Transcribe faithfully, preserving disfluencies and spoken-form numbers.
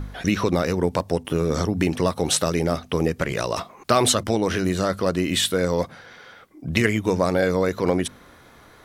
Východná Európa pod hrubým tlakom Stalina to neprijala. Tam sa položili základy istého dirigovaného ekonomického